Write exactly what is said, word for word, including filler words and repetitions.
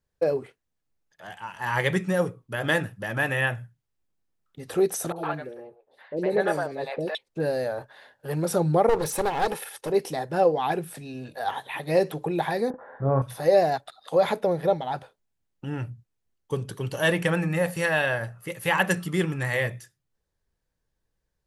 قوي. ع- عجبتني قوي بامانه بامانه يعني. ديترويت الصراحه جامده يعني. لان انا ما ما لعبتهاش آه، غير مثلا مره، بس انا عارف طريقه لعبها وعارف ال- الحاجات وكل حاجه. اه. فهي قويه حتى من غير ما العبها. امم كنت كنت قاري كمان ان هي فيها في في عدد كبير من النهايات.